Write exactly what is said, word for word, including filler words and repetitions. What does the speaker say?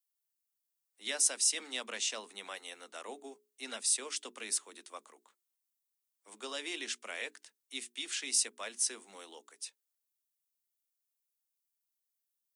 Я совсем не обращал внимания на дорогу и на все, что происходит вокруг. В голове лишь проект и впившиеся пальцы в мой локоть.